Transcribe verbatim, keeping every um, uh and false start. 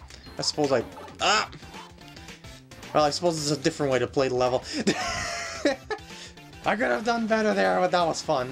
I suppose I... Ah! Well, I suppose it's a different way to play the level. I could have done better there, but that was fun.